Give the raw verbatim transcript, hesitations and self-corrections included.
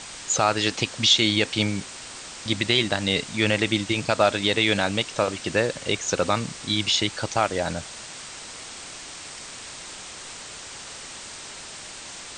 sadece tek bir şeyi yapayım gibi değil de hani yönelebildiğin kadar yere yönelmek tabii ki de ekstradan iyi bir şey katar yani.